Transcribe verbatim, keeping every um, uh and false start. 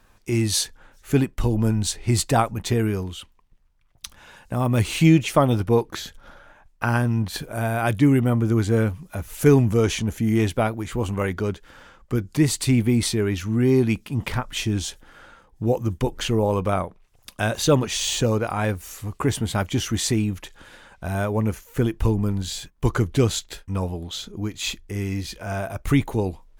is Philip Pullman's His Dark Materials. Now, I'm a huge fan of the books, and uh, I do remember there was a, a film version a few years back which wasn't very good, but this T V series really captures what the books are all about. Uh, so much so that I've, for Christmas, I've just received uh, one of Philip Pullman's Book of Dust novels, which is uh, a prequel